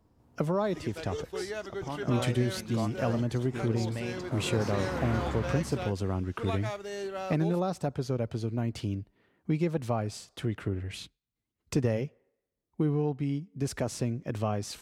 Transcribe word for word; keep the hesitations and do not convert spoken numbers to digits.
a variety of topics. We introduced the element of recruiting, we shared our own core principles around recruiting, and in the last episode, episode nineteen, we gave advice to recruiters. Today, we will be discussing advice